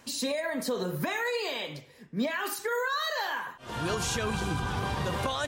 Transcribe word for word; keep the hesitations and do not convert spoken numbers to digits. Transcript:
Share until the very end. Meowscarada! We'll show you the fun